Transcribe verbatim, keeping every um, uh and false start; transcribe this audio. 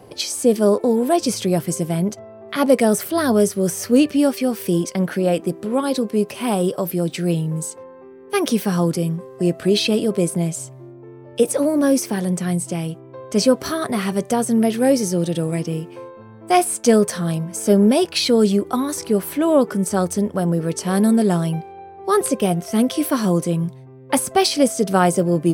civil or registry office event, Abigail's Flowers will sweep you off your feet and create the bridal bouquet of your dreams. Thank you for holding. We appreciate your business. It's almost Valentine's Day. Does your partner have a dozen red roses ordered already? There's still time, so make sure you ask your floral consultant when we return on the line. Once again, thank you for holding. A specialist advisor will be